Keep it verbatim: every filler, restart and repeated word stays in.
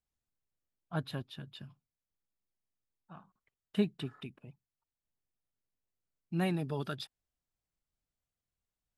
अच्छा अच्छा अच्छा। हाँ, ठीक ठीक ठीक भाई। नहीं नहीं, बहुत अच्छा।